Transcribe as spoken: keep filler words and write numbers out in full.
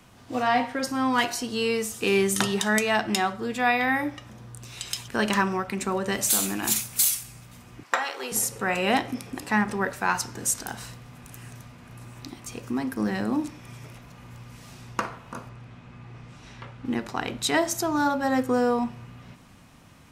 What I personally like to use is the Hurry Up Nail Glue Dryer. I feel like I have more control with it, so I'm gonna lightly spray it. I kind of have to work fast with this stuff. I take my glue and apply just a little bit of glue.